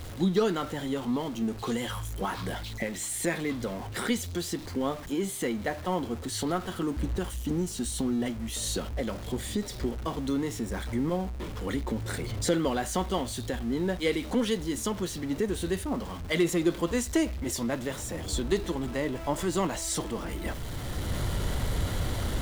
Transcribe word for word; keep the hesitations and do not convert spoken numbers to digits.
bouillonne intérieurement d'une colère froide. Elle serre les dents, crispe ses poings et essaye d'attendre que son interlocuteur finisse son laïus. Elle en profite pour ordonner ses arguments pour les contrer. Seulement la sentence se termine et elle est congédiée sans possibilité de se défendre. Elle essaye de protester, mais son adversaire se détourne d'elle en faisant la sourde oreille.